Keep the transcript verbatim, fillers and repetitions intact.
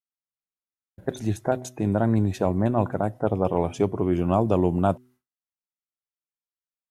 Aquests llistats tindran inicialment el caràcter de relació provisional d'alumnat.